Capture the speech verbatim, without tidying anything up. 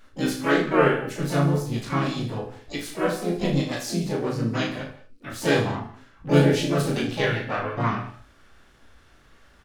This great bird, which resembles the Italian eagle, expressed the opinion that Sita was in Lanka, or Ceylon, whither she must have been carried by Ravana.